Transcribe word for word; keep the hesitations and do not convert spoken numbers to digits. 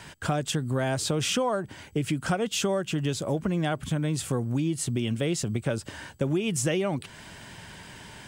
cut your grass so short. If you cut it short, you're just opening the opportunities for weeds to be invasive, because the weeds, they don't